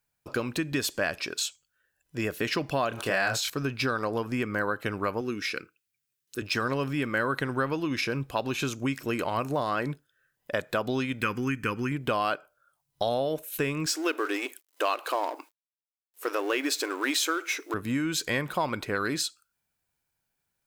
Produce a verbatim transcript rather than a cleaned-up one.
Welcome to Dispatches, the official podcast for the Journal of the American Revolution. The Journal of the American Revolution publishes weekly online at w w w dot all things liberty dot com. For the latest in research, reviews, and commentaries,